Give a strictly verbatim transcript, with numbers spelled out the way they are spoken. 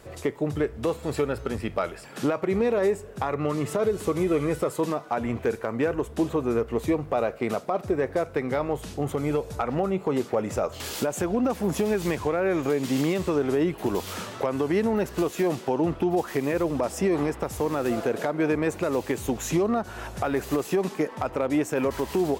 que cumple dos funciones principales. La primera es armonizar el sonido en esta zona al intercambiar los pulsos de explosión para que en la parte de acá tengamos un sonido armónico y ecualizado. La segunda función es mejorar el rendimiento del vehículo. Cuando viene una explosión por un tubo genera un vacío en esta zona de intercambio de mezcla, lo que succiona a la explosión que atraviesa el otro tubo